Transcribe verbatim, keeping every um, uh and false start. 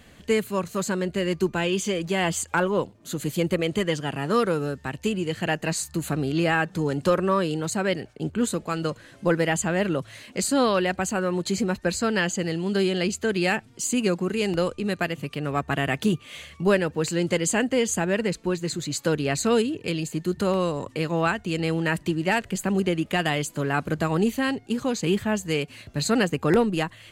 forzosamente de tu país eh, ya es algo suficientemente desgarrador, partir y dejar atrás tu familia, tu entorno y no saber incluso cuándo volverás a verlo. Eso le ha pasado a muchísimas personas en el mundo y en la historia, sigue ocurriendo y me parece que no va a parar aquí. Bueno, pues lo interesante es saber después de sus historias. Hoy el Instituto EGOA tiene una actividad que está muy dedicada a esto. La protagonizan hijos e hijas de personas de Colombia